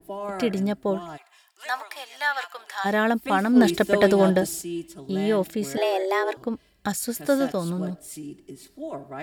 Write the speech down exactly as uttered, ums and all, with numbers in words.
ിടിഞ്ഞപ്പോൾ നമുക്ക് എല്ലാവർക്കും ധാരാളം പണം നഷ്ടപ്പെട്ടതുകൊണ്ട് ഈ ഓഫീസിലെ എല്ലാവർക്കും അസ്വസ്ഥത തോന്നുന്നു.